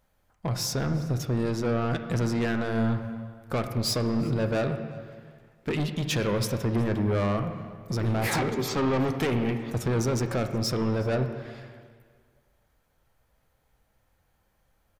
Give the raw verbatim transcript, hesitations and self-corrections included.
Azt hiszem, tehát hogy ez, a, ez az ilyen uh, Cartoon Saloon level, de így, így se rossz, tehát hogy gyönyörű a, az animáció. Cartoon Saloon, amúgy tényleg. Tehát hogy ez, ez egy Cartoon Saloon level.